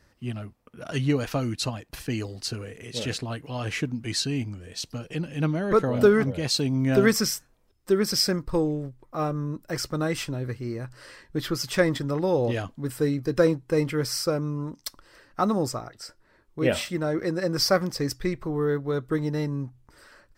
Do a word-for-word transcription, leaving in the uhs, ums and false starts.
you know, a U F O type feel to it. It's right. just like, well, I shouldn't be seeing this. But in in America, I'm, there, I'm guessing uh, there is a there is a simple um, explanation over here, which was a change in the law yeah. with the the da- Dangerous um, Animals Act, which yeah. you know in the, in the seventies people were were bringing in